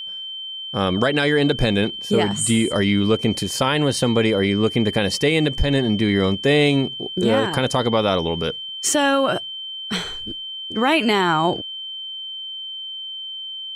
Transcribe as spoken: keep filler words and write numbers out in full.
Um, right now you're independent. So yes. do you, are you looking to sign with somebody? Are you looking to kind of stay independent and do your own thing? Yeah. Uh, kind of talk about that a little bit. So right now,